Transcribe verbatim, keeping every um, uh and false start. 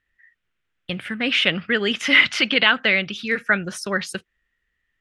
information really to, to get out there and to hear from the source of